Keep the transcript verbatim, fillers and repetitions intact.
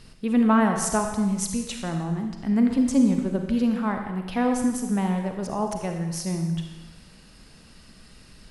Even Miles stopped in his speech for a moment, and then continued with a beating heart and a carelessness of manner that was altogether assumed.